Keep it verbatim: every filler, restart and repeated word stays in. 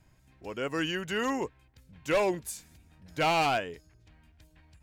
Whatever you do, don't die.